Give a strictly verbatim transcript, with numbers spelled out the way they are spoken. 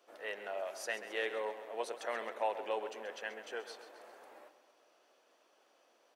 in uh, San Diego. It was a tournament called the Global Junior Championships.